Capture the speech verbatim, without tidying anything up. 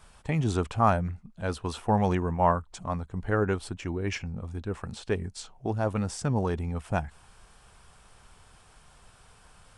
Changes of time, as was formerly remarked on the comparative situation of the different states, will have an assimilating effect.